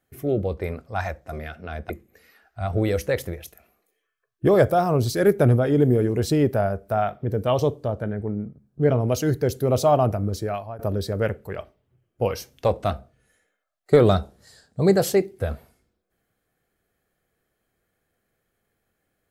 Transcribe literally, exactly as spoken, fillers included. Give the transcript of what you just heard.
Flubotin lähettämiä näitä huijaustekstiviestejä. Joo, ja tämähän on siis erittäin hyvä ilmiö juuri siitä, että miten tämä osoittaa, että niin kun viranomaisyhteistyöllä saadaan tämmöisiä haitallisia verkkoja pois. Totta. Kyllä. No mitä sitten?